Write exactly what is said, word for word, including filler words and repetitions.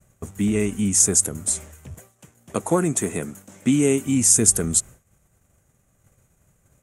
of B A E Systems. According to him, B A E Systems